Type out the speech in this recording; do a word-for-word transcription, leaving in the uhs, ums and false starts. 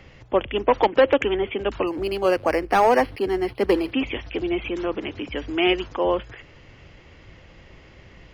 por tiempo completo, que viene siendo por un mínimo de cuarenta horas, tienen este beneficios, que viene siendo beneficios médicos,